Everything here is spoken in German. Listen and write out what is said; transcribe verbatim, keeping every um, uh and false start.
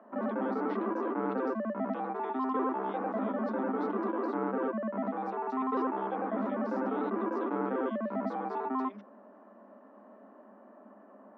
Auf den meisten Stellen sauge ich das. Dann empfehle ich dir auf jeden Fall unsere Newsletter auszuprobieren. Von unseren täglichen Morning Briefings, da in der Zeitung Daily, zu unseren Themen.